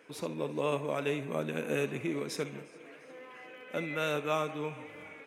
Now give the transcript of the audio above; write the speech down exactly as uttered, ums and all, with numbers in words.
صلى الله عليه وعلى آله وسلم. أما بعد،